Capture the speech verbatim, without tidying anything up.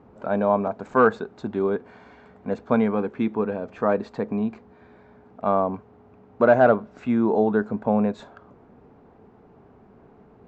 I know I'm not the first to do it, and there's plenty of other people that have tried this technique. Um, but I had a few older components